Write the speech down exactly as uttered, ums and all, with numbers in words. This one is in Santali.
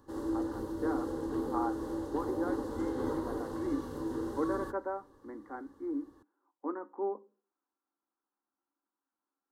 ᱟᱨ ᱵᱚᱰᱤᱜᱟᱨᱰ ᱜᱨᱤᱥ ᱚᱰᱟᱨ ᱟᱠᱟᱫᱟ, ᱢᱮᱱᱠᱷᱟᱱ ᱤᱧ ᱚᱱᱟ ᱠᱚ